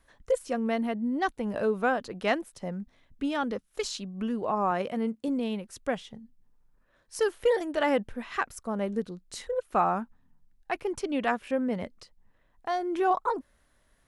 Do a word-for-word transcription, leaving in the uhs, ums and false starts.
This young man had nothing overt against him, beyond a fishy blue eye and an inane expression. So, feeling that I had perhaps gone a little too far, I continued after a minute, "And your uncle